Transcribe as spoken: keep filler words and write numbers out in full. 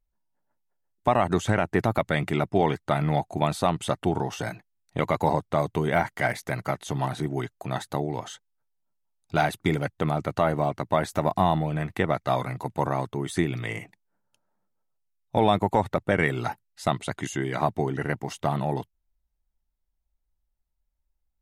Parahdus herätti takapenkillä puolittain nuokkuvan Sampsa Turusen, joka kohottautui ähkäisten katsomaan sivuikkunasta ulos. Lähes pilvettömältä taivaalta paistava aamuinen kevätaurinko porautui silmiin. Ollaanko kohta perillä, Sampsa kysyi ja hapuili repustaan olut.